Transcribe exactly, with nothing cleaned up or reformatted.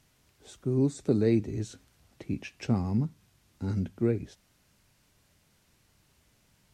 Schools for ladies teach charm and grace.